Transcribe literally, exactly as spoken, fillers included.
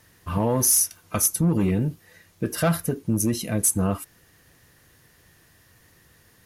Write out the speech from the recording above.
Haus Asturien betrachteten sich als Nachfolger